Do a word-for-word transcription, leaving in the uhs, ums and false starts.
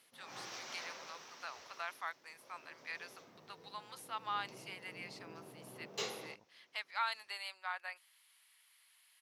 Yaşıyormuş gibi geliyor bu noktada. O kadar farklı insanların bir arası bu da bulunması ama aynı şeyleri yaşaması, hissetmesi. Hep aynı deneyimlerden